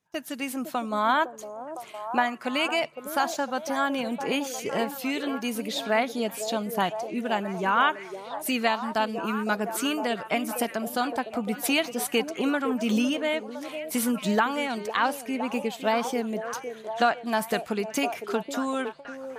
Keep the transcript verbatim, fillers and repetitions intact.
Zu diesem Format. Mein Kollege Sascha Bottiani und ich äh, führen diese Gespräche jetzt schon seit über einem Jahr. Sie werden dann im Magazin der N Z Z am Sonntag publiziert. Es geht immer um die Liebe. Sie sind lange und ausgiebige Gespräche mit Leuten aus der Politik, Kultur,